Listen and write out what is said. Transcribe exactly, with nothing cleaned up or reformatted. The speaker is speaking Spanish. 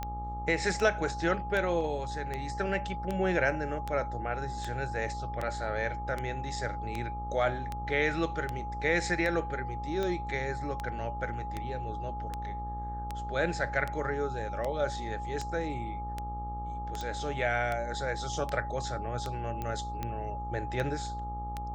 Esa es la cuestión, pero se necesita un equipo muy grande, ¿no? Para tomar decisiones de esto, para saber también discernir cuál, qué es lo permit, qué sería lo permitido y qué es lo que no permitiríamos, ¿no? Porque pues, pueden sacar corridos de drogas y de fiesta y, y pues eso ya, o sea, eso es otra cosa, ¿no? Eso no, no es, no, ¿me entiendes?